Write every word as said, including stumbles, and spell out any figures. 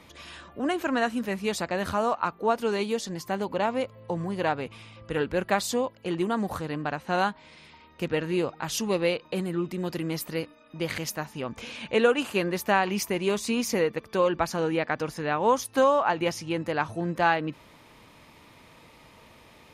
Una enfermedad infecciosa que ha dejado a cuatro de ellos en estado grave o muy grave, pero el peor caso, el de una mujer embarazada que perdió a su bebé en el último trimestre de gestación. El origen de esta listeriosis se detectó el pasado día catorce de agosto. Al día siguiente la Junta emitió